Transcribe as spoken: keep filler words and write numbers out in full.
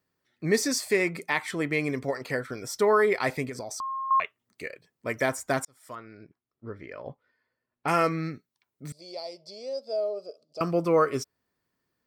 Missus Fig actually being an important character in the story, I think is also quite good. Like that's that's a fun reveal. Um, the idea though that Dumbledore is